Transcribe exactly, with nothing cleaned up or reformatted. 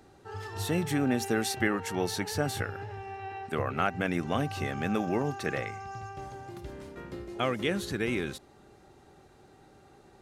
Sejun is their spiritual successor. There are not many like him in the world today. Our guest today is